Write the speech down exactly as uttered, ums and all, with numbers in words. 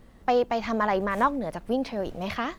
ไปไปทำอะไรมานอกเหนือจากวิ่งเทรลอีกไหมคะ